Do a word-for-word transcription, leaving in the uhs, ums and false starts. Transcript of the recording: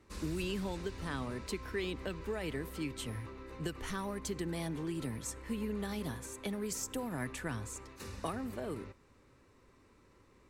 We hold the power to create a brighter future. The power to demand leaders who unite us and restore our trust. Our vote